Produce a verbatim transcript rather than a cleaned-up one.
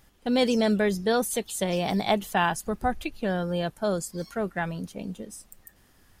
Committee members Bill Siksay and Ed Fast were particularly opposed to the programming changes.